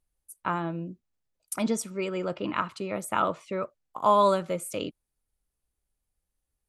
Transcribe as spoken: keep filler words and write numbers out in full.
um, and just really looking after yourself through all of this stage.